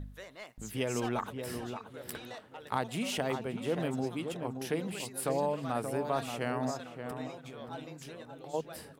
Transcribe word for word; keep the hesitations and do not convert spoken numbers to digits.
wielu lat. A dzisiaj będziemy mówić o czymś, co nazywa się od